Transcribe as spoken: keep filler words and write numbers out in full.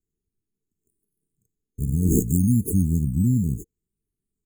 великий верблюдов